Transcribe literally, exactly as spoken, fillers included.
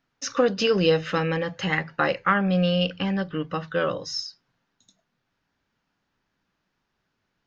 Cordelia from an attack by Armini and a group of girls.